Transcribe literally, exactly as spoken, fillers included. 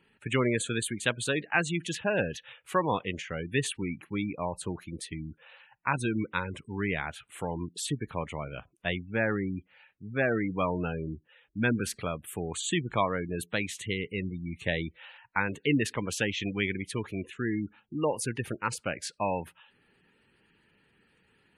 for joining us for this week's episode. As you've just heard from our intro, this week we are talking to Adam and Riyad from Supercar Driver, a very, very well-known members club for supercar owners based here in the U K. And in this conversation, we're going to be talking through lots of different aspects of